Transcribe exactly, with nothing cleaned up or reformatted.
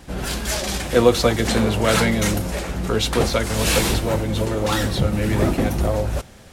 It looks like it's in his webbing, and for a split second it looks like his webbing's over the line, so maybe they can't tell.